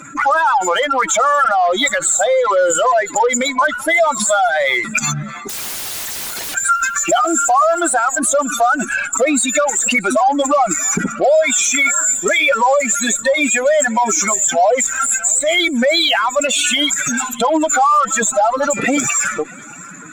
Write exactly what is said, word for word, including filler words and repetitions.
Well, in return, all you could say was, oh, boy, meet my fiancé. Young farm is having some fun. Crazy goats keep us on the run. Boy, she realised this danger ain't emotional toys. See me having a sheep. Don't look hard, just have a little peek.